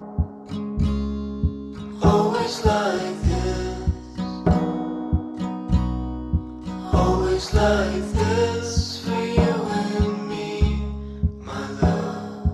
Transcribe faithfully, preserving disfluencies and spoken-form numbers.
Always like this, always like this.